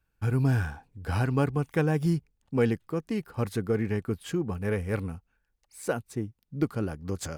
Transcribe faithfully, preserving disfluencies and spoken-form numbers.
हरूमा घर मर्मतका लागि मैले कति खर्च गरिरहेको छु भनेर हेर्न साँच्चै दुःखलाग्दो छ।